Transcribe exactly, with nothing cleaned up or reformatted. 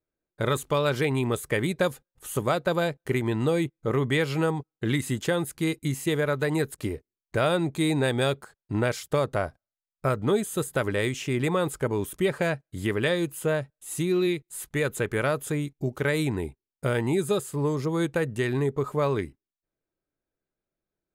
Расположений московитов в Сватово, Кременной, Рубежном, Лисичанске и Северодонецке. Тонкий намек на что-то. Одной из составляющей лиманского успеха являются силы спецопераций Украины. Они заслуживают отдельной похвалы.